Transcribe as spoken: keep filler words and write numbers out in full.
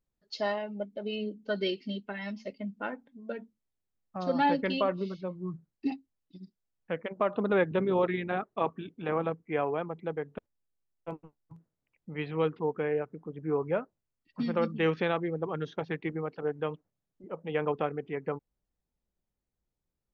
अच्छा है, बट अभी तो देख नहीं पाए हम सेकंड पार्ट, बट हाँ, सुना है सेकंड कि पार्ट भी मतलब सेकंड पार्ट तो मतलब एकदम ही और ही ना अप लेवल अप किया हुआ है, मतलब एकदम विजुअल्स हो गए या फिर कुछ भी हो गया। उसमें तो देवसेना भी मतलब अनुष्का शेट्टी भी मतलब एकदम अपने यंग अवतार में थी एकदम।